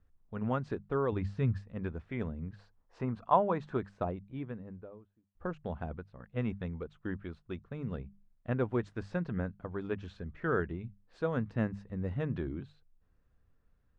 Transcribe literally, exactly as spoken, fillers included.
when once it thoroughly sinks into the feelings, seems always to excite even in those whose personal habits are anything but scrupulously cleanly, and of which the sentiment of religious impurity, so intense in the Hindus,